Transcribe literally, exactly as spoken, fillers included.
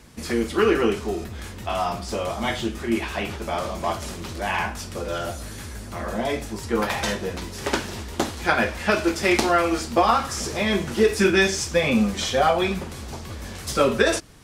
So it's really, really cool. Um, so I'm actually pretty hyped about unboxing that. But uh, all right, let's go ahead and kind of cut the tape around this box and get to this thing, shall we? So this